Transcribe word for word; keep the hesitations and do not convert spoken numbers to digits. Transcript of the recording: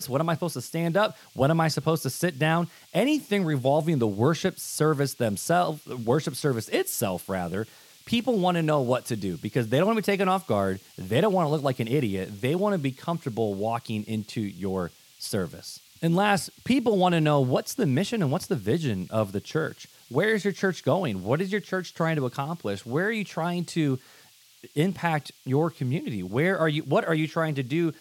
What am I supposed to stand up? When am I supposed to sit down? Anything revolving the worship service themselves, worship service itself, rather, people want to know what to do because they don't want to be taken off guard. They don't want to look like an idiot. They want to be comfortable walking into your service. And last, people want to know what's the mission and what's the vision of the church? Where is your church going? What is your church trying to accomplish? Where are you trying to impact your community? Where are you? What are you trying to do